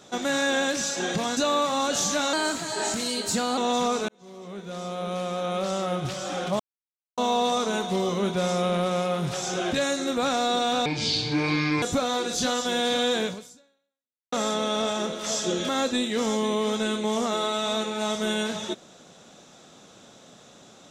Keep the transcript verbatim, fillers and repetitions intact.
گذاشتم بیچاره بودم آره بودم دلبر پرچم مدیون محرم